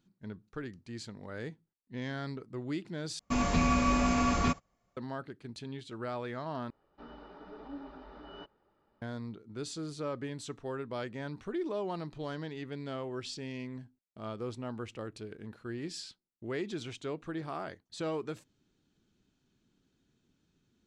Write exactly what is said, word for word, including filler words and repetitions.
in a pretty decent way. And the weakness, the market continues to rally on. And this is uh, being supported by, again, pretty low unemployment, even though we're seeing uh, those numbers start to increase. Wages are still pretty high. So the